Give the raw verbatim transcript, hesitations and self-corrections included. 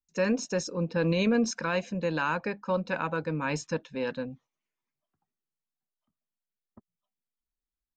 Existenz des Unternehmens greifende Lage konnte aber gemeistert werden.